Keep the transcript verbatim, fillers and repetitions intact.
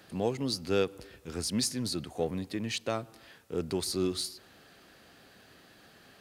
Можност да размислим за духовните неща, да